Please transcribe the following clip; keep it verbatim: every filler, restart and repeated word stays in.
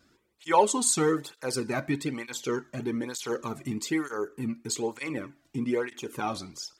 He also served as a deputy minister and a minister of interior in Slovenia in the early two thousands.